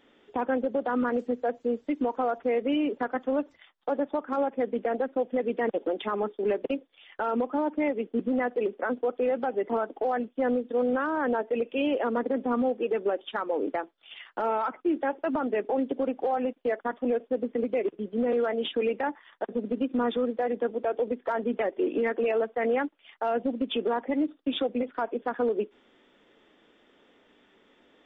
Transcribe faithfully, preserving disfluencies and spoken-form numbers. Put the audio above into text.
საგანგებოდ ამ მანიფესტაციისთვის მოქალაქეები საქართველოს სხვადასხვა ქალაქებიდან და სოფლებიდან იყვნენ ჩამოსულები. მოქალაქეების დიდი ნაწილის ტრანსპორტირებაზე თავად კოალიცია მიზრუნნა, ნაწილი კი მათგან დამოუკიდებლად ჩამოვიდა. აქციის დაწყებამდე პოლიტიკური კოალიცია ქართული ოცნების ლიდერი დიდინა ივანიშვილი და ზუგდიდის მაჟორიტარი დეპუტატობის კანდიდატი ირაკლი ალასანია ზუგდიდში ბლაქერნის ღვთისმშობლის ხატის სახელობის